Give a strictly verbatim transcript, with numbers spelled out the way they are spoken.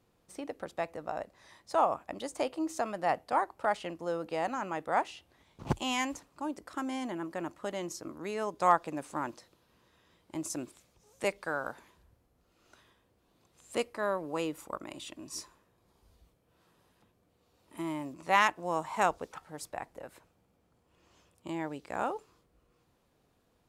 See the perspective of it. So I'm just taking some of that dark Prussian blue again on my brush, and I'm going to come in and I'm going to put in some real dark in the front and some thicker, thicker wave formations. And that will help with the perspective. There we go.